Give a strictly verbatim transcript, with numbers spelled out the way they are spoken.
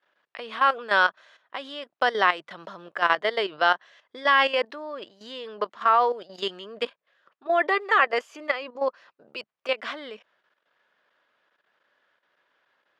ꯑꯩꯍꯥꯛꯅ ꯑꯌꯦꯛꯄ ꯂꯥꯏ ꯊꯝꯐꯝ ꯀꯥꯗ ꯂꯩꯕ ꯂꯥꯏ ꯑꯗꯨ ꯌꯦꯡꯕ ꯐꯥꯎ ꯌꯦꯡꯅꯤꯡꯗꯦ꯫ ꯃꯣꯗꯔꯟ ꯑꯥꯔꯠ ꯑꯁꯤꯅ ꯑꯩꯕꯨ ꯕꯤꯠ ꯇꯦꯛꯍꯜꯂꯤ꯫